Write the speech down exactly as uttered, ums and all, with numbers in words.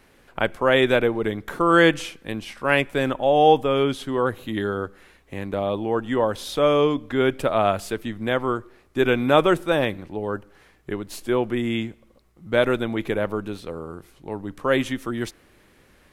I pray that it would encourage and strengthen all those who are here. And uh, Lord, you are so good to us. If you've never did another thing, Lord, it would still be better than we could ever deserve. Lord, we praise you for your